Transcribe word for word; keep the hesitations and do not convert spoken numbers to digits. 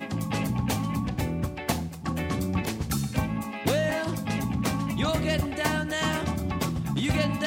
Well, you're getting down now. You getting down.